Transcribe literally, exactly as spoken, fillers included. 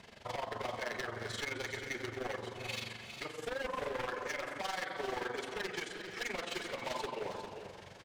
I'll talk about that here as soon as I get through the boards. The four board and a five board is pretty, just, pretty much just a muscle board.